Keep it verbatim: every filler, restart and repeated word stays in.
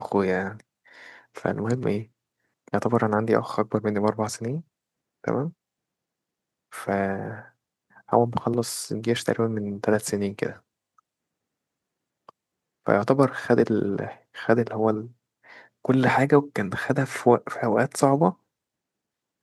أخويا يعني. فالمهم إيه، يعتبر أنا عندي أخ أكبر مني بأربع سنين. تمام. فهو مخلص الجيش تقريبا من ثلاث سنين كده. فيعتبر خد ال... خد اللي هو ال... كل حاجة، وكان خدها في, و... في أوقات صعبة.